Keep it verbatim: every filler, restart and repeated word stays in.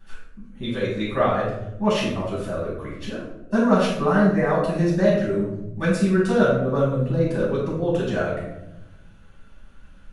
he vaguely cried. Was she not a fellow creature? And rushed blindly out to his bedroom, whence he returned a moment later with the water-jug.